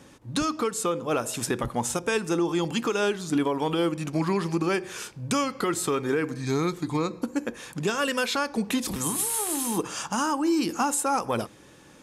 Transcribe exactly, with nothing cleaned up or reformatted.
Deux Colson, voilà, si vous savez pas comment ça s'appelle, vous allez au rayon bricolage, vous allez voir le vendeur, vous dites bonjour, je voudrais deux Colson, et là vous dites hein, c'est quoi? Vous dites ah les machins qu'on clique, ah oui, ah ça, voilà.